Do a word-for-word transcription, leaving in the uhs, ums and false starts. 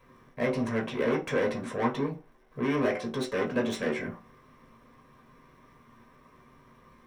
eighteen thirty-eight to eighteen forty, re-elected to state legislature.